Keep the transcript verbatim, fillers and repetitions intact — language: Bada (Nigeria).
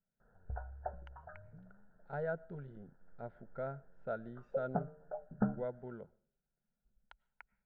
Ayatuli afuka sali sanu dua bulo.